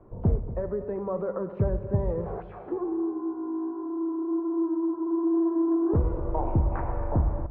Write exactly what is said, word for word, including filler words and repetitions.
Everything Mother Earth transcends.